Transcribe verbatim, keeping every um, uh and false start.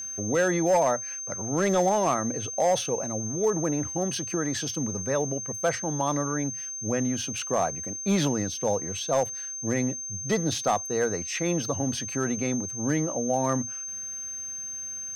where you are, but Ring Alarm is also an award-winning home security system with available professional monitoring when you subscribe. You can easily install it yourself. Ring didn't stop there. They changed the home security game with Ring Alarm